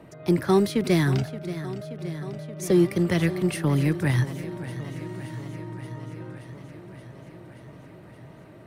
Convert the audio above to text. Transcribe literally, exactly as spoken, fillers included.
and calms you down so you can better control your breath.